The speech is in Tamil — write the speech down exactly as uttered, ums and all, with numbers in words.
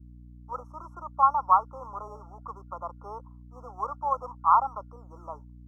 ஒரு சுறுசுறுப்பான வாழ்க்கை முறையை ஊக்குவிப்பதற்கு இது ஒருபோதும் ஆரம்பத்தில் இல்லை.